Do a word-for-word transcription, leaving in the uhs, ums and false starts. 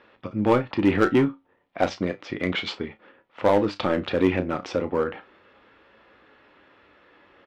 "Button Boy, did he hurt you?" asked Nancy anxiously, for all this time Teddy had not said a word.